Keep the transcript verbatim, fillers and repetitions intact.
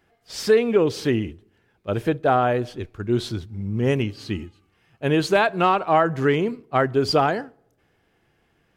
Single seed. But if it dies, it produces many seeds. And is that not our dream, our desire?